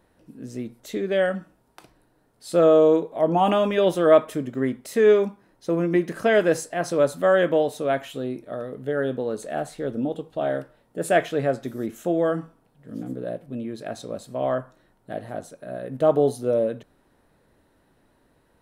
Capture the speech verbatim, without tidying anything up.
Z two there. So our monomials are up to degree two. So when we declare this S O S variable, so actually our variable is S here, the multiplier, this actually has degree four. Remember that when you use S O S var, that has uh, doubles the